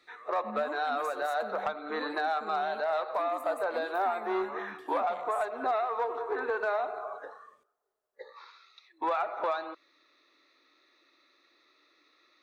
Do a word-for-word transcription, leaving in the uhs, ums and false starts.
ربنا ولا تحملنا ما لا طاقة لنا به واعف عنا واغفر لنا واعف عنا